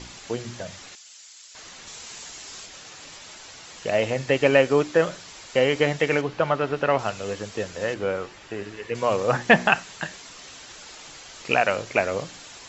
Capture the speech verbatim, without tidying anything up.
Winter. Que hay gente que le guste, que hay que gente que le gusta matarse trabajando, que se entiende, ¿eh? Que, sí, de modo. Claro, claro.